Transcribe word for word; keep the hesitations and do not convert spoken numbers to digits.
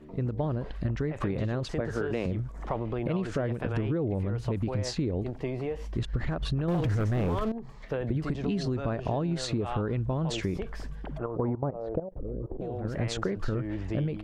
in the bonnet and drapery announced by her name, any fragment of the real woman may be concealed, is perhaps known to her maid, but you could easily buy all you see of her in Bond Street, or you might scalp her and peel her and scrape her and make